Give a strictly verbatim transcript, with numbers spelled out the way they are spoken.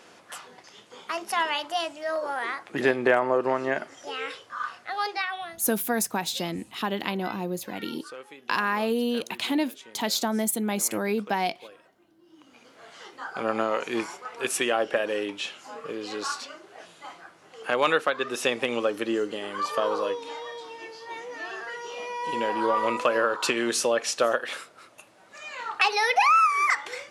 I'm sorry, I did roll up. You didn't download one yet? Yeah. I want that one. So first question, how did I know I was ready? I, I kind of touched on this in my story, but... I don't know. It's, it's the iPad age. It is just... I wonder if I did the same thing with, like, video games. If I was like, you know, do you want one player or two? Select start.